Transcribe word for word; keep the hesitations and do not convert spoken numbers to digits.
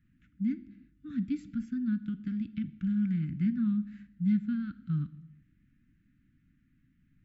then wow, this person uh, totally act blur leh. Then uh, never uh,